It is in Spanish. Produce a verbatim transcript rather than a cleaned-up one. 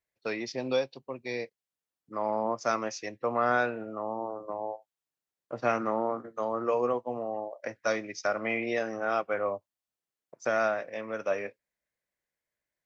Estoy diciendo esto porque no, o sea, me siento mal, no, no, o sea, no, no logro como estabilizar mi vida ni nada, pero, o sea, en verdad yo